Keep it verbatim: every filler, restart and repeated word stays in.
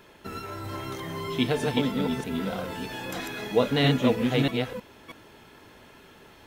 She has a point in meeting about me. What nan of hey yeah.